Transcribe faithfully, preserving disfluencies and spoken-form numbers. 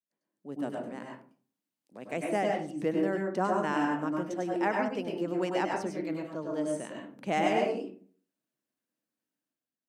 with other men. Like I said, he's been there, done that. I'm not going to tell you everything and give away the episode. You're going to have to listen, okay?